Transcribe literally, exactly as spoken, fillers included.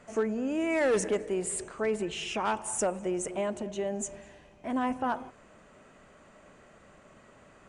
for years get these crazy shots of these antigens, and I thought,